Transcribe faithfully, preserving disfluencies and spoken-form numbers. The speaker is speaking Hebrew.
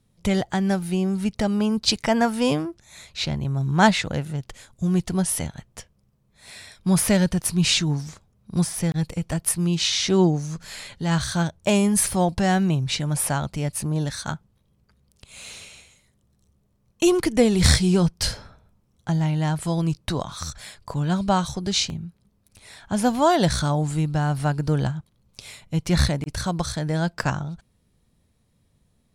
תל ענבים, ויטמינצ'יק ענבים, שאני ממש אוהבת ומתמסרת. מוסרת עצמי שוב, מוסרת את עצמי שוב, לאחר אין ספור פעמים שמסרתי עצמי לך. אם כדי לחיות עליי לעבור ניתוח כל ארבעה חודשים, אז אבוא אליך אהובי באהבה גדולה, אתייחד איתך בחדר הקר,